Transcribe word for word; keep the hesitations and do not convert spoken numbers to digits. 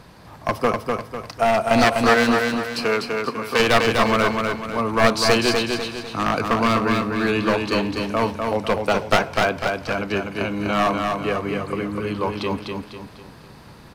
I've got, I've got uh, enough room to, to put my feet up if I want to, want to, want to ride seated. Uh, if I want to be really locked in, I'll, I'll drop that back pad, pad down a bit, and um, yeah, we are really, really locked in.